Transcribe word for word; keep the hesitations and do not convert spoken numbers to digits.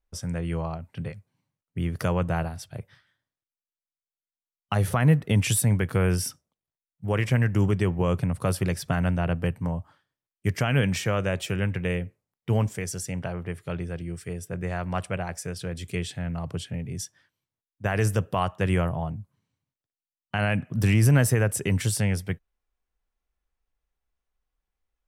person that you are today. We've covered that aspect. I find it interesting because what you're trying to do with your work, and of course we'll expand on that a bit more, you're trying to ensure that children today don't face the same type of difficulties that you face, that they have much better access to education and opportunities. That is the path that you are on. And I, the reason I say that's interesting is because